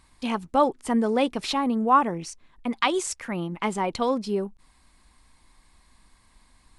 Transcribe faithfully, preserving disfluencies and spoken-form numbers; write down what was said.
To have boats and the Lake of Shining Waters, and ice cream, as I told you.